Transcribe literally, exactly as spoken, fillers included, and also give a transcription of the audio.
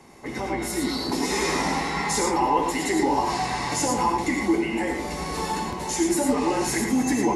維他命 C， 上下粒子精華，雙效激活年輕，全新能量醒膚精華。